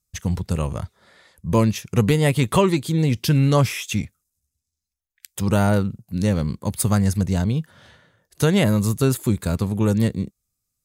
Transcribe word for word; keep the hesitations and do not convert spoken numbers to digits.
komputerowe, bądź robienie jakiejkolwiek innej czynności, która, nie wiem, obcowanie z mediami, to nie, no to, to jest fujka, to w ogóle nie,